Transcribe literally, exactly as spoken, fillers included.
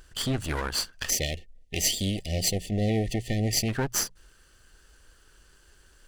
He of yours, I said, is he also familiar with your family secrets?